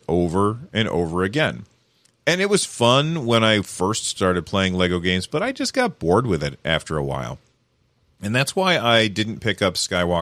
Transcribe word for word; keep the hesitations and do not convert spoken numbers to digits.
over and over again. And it was fun when I first started playing Lego games, but I just got bored with it after a while. And that's why I didn't pick up Skywalker